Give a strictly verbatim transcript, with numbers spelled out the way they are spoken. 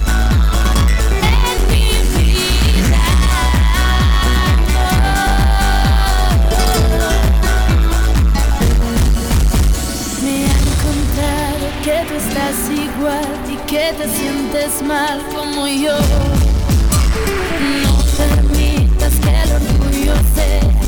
Que te sientes mal como yo. No permitas que el orgullo sea